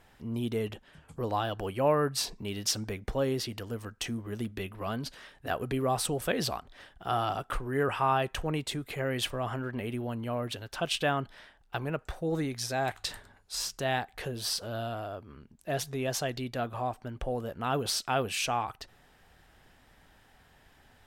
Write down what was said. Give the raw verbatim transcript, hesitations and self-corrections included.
needed reliable yards, needed some big plays. He delivered two really big runs. That would be Rasul Faison. Uh, career high, twenty-two carries for one hundred eighty-one yards and a touchdown. I'm going to pull the exact stat because um, as the S I D Doug Hoffman pulled it, and I was I was shocked.